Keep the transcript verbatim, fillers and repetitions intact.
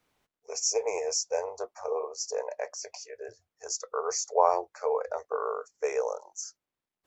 Licinius then deposed and executed his erstwhile co-emperor Valens.